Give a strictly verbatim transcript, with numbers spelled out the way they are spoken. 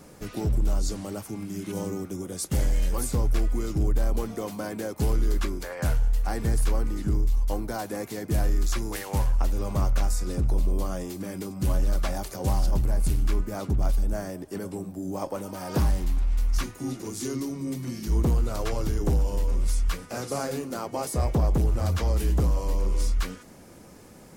Koku na zama la fum ni ro de go da spend. One talk koku go diamond on my neck all you do. I next one nilu on God that can be a so. I don't my castle come wine man no more by after while. I'm bright in do be a go back nine. Ime go mbu up one of my line. Chuku go zelu mumi you know na wall it was. Eba in na basa kwa bona corridors.